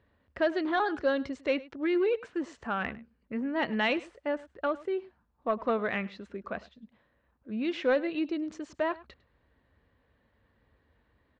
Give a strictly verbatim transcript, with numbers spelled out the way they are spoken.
Cousin Helen's going to stay three weeks this time. Isn't that nice?" asked Elsie, while Clover anxiously questioned, "Are you sure that you didn't suspect?"